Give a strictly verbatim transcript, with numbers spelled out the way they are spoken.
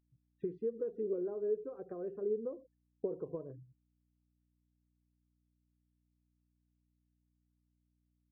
Si siempre sigo el lado derecho, acabaré saliendo por cojones.